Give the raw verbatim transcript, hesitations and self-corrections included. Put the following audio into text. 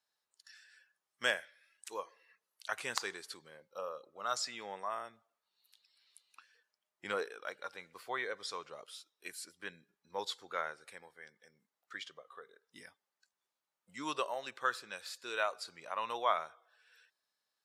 Man, well, I can't say this too, man. Uh, when I see you online, you know, like I think before your episode drops, it's it's been multiple guys that came over and, and preached about credit. Yeah. You were the only person that stood out to me. I don't know why.